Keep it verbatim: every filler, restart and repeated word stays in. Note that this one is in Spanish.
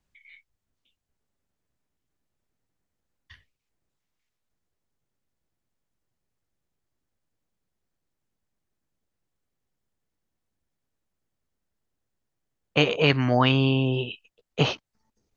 Es, es muy, es,